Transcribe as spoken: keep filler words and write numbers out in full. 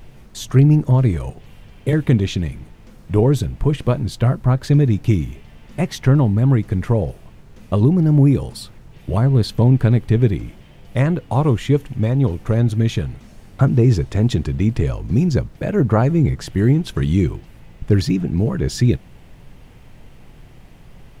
streaming audio, air conditioning, doors and push-button start proximity key, external memory control, aluminum wheels, wireless phone connectivity, and auto-shift manual transmission. Hyundai's attention to detail means a better driving experience for you. There's even more to see it.